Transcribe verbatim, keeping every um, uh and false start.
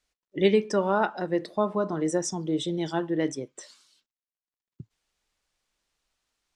L'électorat avait trois voix dans les assemblées générales de la Diète.